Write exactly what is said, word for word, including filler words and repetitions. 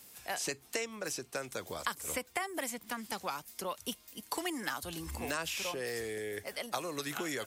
Settembre settantaquattro. Ah, settembre settantaquattro. E, e come è nato l'incontro? Nasce. Allora lo dico io,